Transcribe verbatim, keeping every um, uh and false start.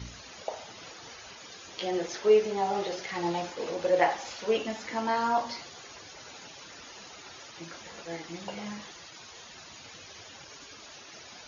Again, the squeezing of them just kind of makes a little bit of that sweetness come out. Sprinkle that right in there.